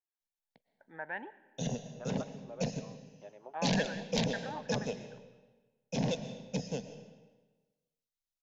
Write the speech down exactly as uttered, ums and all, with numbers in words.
مباني. تعمل مركز مباني، اه يعني اه ممكن حلوه دي، تعمل بيعملوها في اماكن كتير.